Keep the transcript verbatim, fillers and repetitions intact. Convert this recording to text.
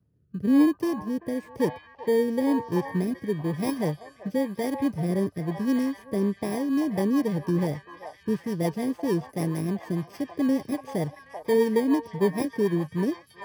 भ्रूण के भीतर स्थित कोइलेन एकमात्र गुहा है जो गर्भधारण अवधि में स्तनपाल में बनी रहती है। इसी वजह से इसका नाम संक्षिप्त में अक्सर कोइलेनिक गुहा के रूप में